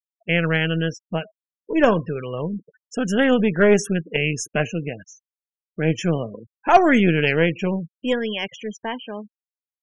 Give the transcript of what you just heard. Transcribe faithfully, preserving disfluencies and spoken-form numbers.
and randomness, but we don't do it alone. So today we'll be graced with a special guest, Rachel O. How are you today, Rachel? Feeling extra special.